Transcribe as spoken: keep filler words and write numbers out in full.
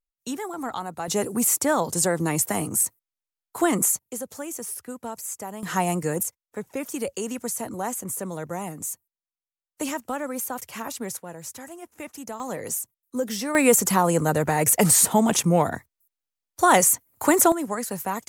Even when we're on a budget, we still deserve nice things. Quince is a place to scoop up stunning high-end goods for fifty to eighty percent less than similar brands. They have buttery soft cashmere sweaters starting at fifty dollars, luxurious Italian leather bags, and so much more. Plus, Quince only works with factories